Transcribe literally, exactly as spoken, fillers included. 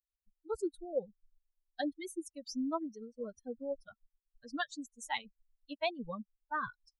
"Not at all," and Missus Gibson nodded a little at her daughter, as much as to say, if any one, that.